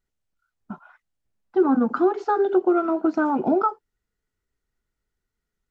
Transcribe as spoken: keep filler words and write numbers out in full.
あ、でもあの、香織さんのところのお子さんは音楽